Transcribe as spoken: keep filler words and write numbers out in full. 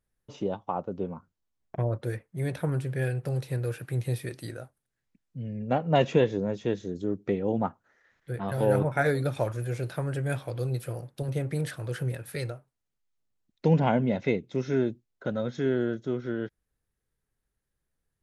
雪滑的，对吗？哦，对，因为他们这边冬天都是冰天雪地的。嗯，那那确实，那确实就是北欧嘛。对，然后然后然后还有一个好处就是他们这边好多那种冬天冰场都是免费的。东厂是免费，就是可能是就是